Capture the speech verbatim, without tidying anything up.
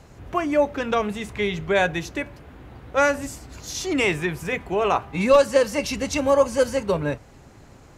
Păi eu când am zis că ești băiat deștept, a zis, cine e Zevzecul ăla? Eu Zevzec și de ce mă rog Zevzec, domnule?